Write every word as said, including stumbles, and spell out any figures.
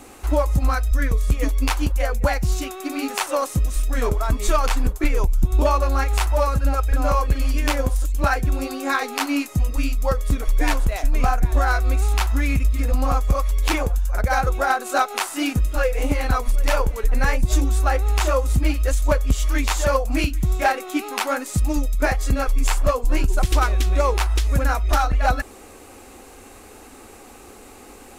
Pork for my grills, yeah. You can keep that whack shit, give me the sauce, it was real. I'm charging the bill, ballin' like spoiling up in Albany Hills. Supply you anyhow you need, from weed work to the fields. A lot of pride mixed with greed to get a motherfucker killed. I got a ride as I proceed to play the hand I was dealt with. And I ain't choose life, it chose me, that's what these streets showed me. Gotta keep it running smooth, patching up these slow leaks. I pop the dope when I poly, I